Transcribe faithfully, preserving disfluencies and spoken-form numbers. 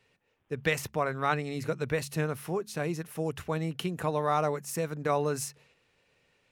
the best spot in running, and he's got the best turn of foot, so he's at four twenty. King Colorado at seven dollars.